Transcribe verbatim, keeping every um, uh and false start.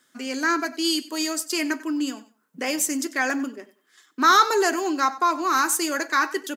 அது எல்லாம் பத்தி இப்போ யோசிச்சு என்ன புண்ணியம்? தயவு செஞ்சு கிளம்புங்க. மாமல்லரும் உங்க அப்பாவும் ஆசையோட காத்துட்டு